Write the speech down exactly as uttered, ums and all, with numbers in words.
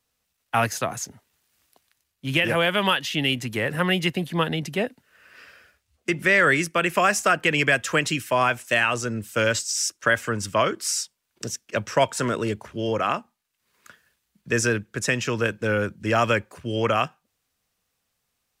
Alex Dyson. You get yep. however much you need to get. How many do you think you might need to get? It varies, but if I start getting about twenty-five thousand first preference votes, that's approximately a quarter, there's a potential that the the other quarter